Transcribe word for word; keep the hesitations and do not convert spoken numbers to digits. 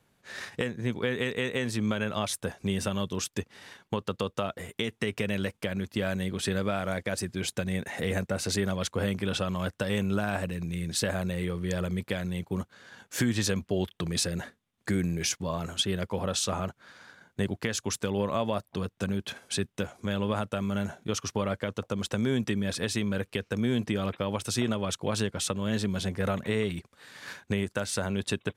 En, niin kuin en, en, ensimmäinen aste niin sanotusti, mutta tota, ettei kenellekään nyt jää niin kuin siinä väärää käsitystä, niin eihän tässä siinä vaiheessa, kun henkilö sanoo, että en lähde, niin sehän ei ole vielä mikään niin kuin fyysisen puuttumisen kynnys, vaan siinä kohdassahan niin kuin keskustelu on avattu, että nyt sitten meillä on vähän tämmöinen, joskus voidaan käyttää tämmöistä myyntimies-esimerkkiä, että myynti alkaa vasta siinä vaiheessa, kun asiakas sanoo ensimmäisen kerran ei. Niin tässähän nyt sitten